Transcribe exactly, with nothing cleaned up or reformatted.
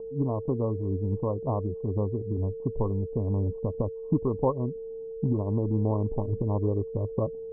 you know, for those reasons, like, obviously, those are, you know, supporting the family and stuff, that's super important, you know, maybe more important than all the other stuff, but